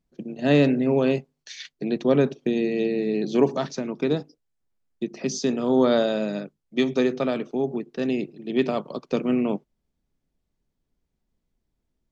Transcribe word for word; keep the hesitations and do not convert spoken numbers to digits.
في النهاية إن هو إيه، إن اتولد في ظروف أحسن وكده، بتحس إن هو بيفضل يطلع لفوق، والتاني اللي بيتعب أكتر منه